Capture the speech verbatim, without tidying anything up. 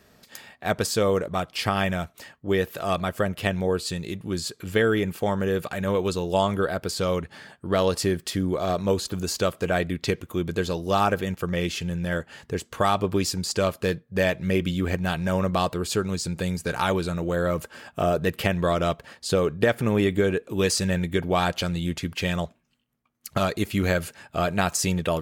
episode about China with uh, my friend Ken Morrison. It was very informative. I know it was a longer episode relative to uh, most of the stuff that I do typically, but there's a lot of information in there. There's probably some stuff that that maybe you had not known about. There were certainly some things that I was unaware of uh, that Ken brought up. So definitely a good listen and a good watch on the YouTube channel uh, if you have uh, not seen it already.